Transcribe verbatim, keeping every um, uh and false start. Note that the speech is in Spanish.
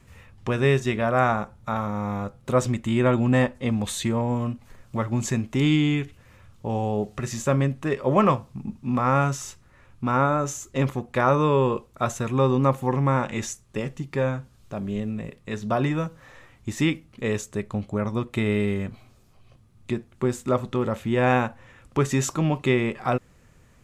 puedes llegar a, a transmitir alguna emoción o algún sentir, o precisamente, o bueno, más, más enfocado a hacerlo de una forma estética, también es válida. Y sí, este, concuerdo que, que pues la fotografía, pues sí es como que al,